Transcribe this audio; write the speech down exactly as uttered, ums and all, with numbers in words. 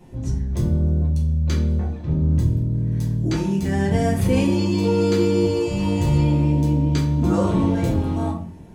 We got a thing.